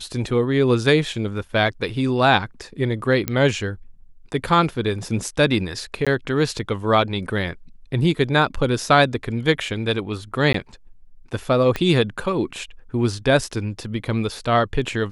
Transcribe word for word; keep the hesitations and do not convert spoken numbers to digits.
into a realization of the fact that he lacked, in a great measure, the confidence and steadiness characteristic of Rodney Grant, and he could not put aside the conviction that it was Grant, the fellow he had coached, who was destined to become the star pitcher of